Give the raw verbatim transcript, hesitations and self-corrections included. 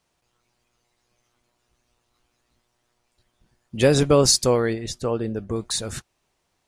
Jezebel's story is told in the books of